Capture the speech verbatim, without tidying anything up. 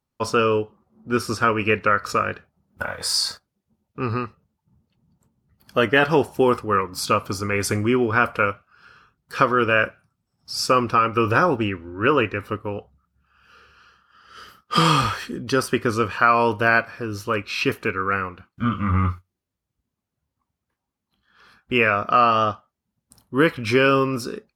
Also, this is how we get Darkseid. Nice. Mm-hmm. Like, that whole Fourth World stuff is amazing. We will have to cover that sometime, though that will be really difficult. Just because of how that has, like, shifted around. Mm-hmm. Yeah, uh, Rick Jones